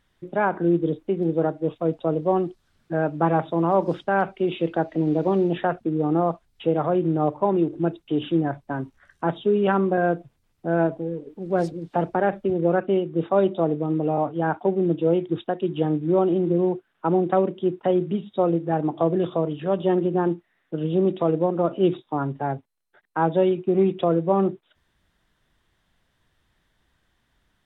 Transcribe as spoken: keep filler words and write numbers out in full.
رئیس ایدریسی وزارت دفاع طالبان بر رسانه‌ها گفته است که شرکت کنندگان نشست ویانا چهره‌های ناکام حکومت پیشین هستند. از سوی هم سرپرست وزارت دفاع طالبان ملا یعقوب مجاهد گفته که جنگجویان این گروه همانطور که طی بیست سال در مقابل خارجی‌ها جنگیدند رژیم طالبان را حفظ خواهند کرد. اعضای گروه طالبان